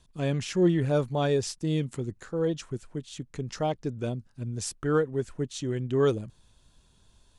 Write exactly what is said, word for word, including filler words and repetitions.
I am sure you have my esteem for the courage with which you contracted them and the spirit with which you endure them.